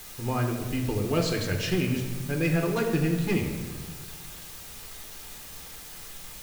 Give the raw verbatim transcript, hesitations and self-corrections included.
The mind of the people in Wessex had changed, and they had elected him king.